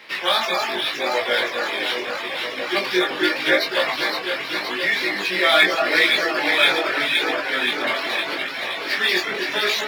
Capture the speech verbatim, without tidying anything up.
Processes for what that information looked at written text boxes. We're using G I's latest trees with the first